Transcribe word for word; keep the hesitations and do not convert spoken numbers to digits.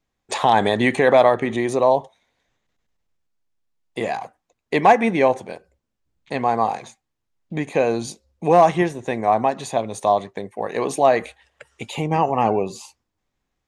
Time, man. Do you care about R P Gs at all? Yeah. It might be the ultimate in my mind because, well, here's the thing though. I might just have a nostalgic thing for it. It was like it came out when I was